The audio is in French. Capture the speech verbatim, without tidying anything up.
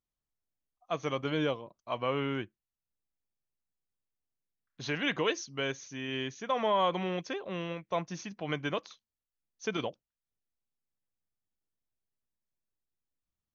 Ah, c'est l'un des meilleurs. Ah bah oui, oui, oui. J'ai vu les choristes, ben c'est c'est dans mon dans mon tu sais, on t'as un petit site pour mettre des notes, c'est dedans.